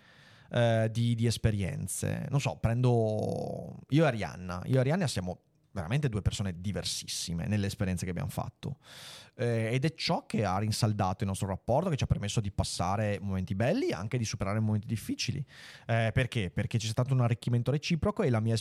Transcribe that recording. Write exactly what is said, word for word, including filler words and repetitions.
eh, di, di esperienze. Non so, prendo io e Arianna. Io e Arianna siamo veramente due persone diversissime nelle esperienze che abbiamo fatto, eh, ed è ciò che ha rinsaldato il nostro rapporto, che ci ha permesso di passare momenti belli e anche di superare momenti difficili. Eh, perché? Perché c'è stato un arricchimento reciproco e la mia